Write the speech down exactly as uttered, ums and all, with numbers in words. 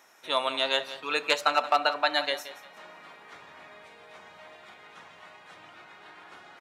Si momennya guys, sulit guys tangkap tangkapannya guys.